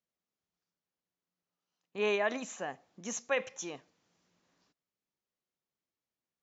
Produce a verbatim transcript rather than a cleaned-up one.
эй алиса диспепти